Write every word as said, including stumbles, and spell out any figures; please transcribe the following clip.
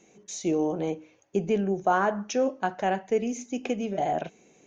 della produzione e dell'uvaggio ha caratteristiche diverse.